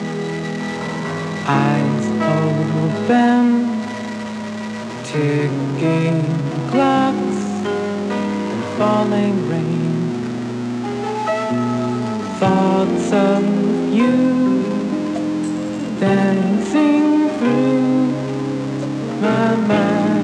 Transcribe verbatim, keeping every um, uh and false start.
Eyes open, ticking clocks and falling rain. Thoughts of you dancing through my mind.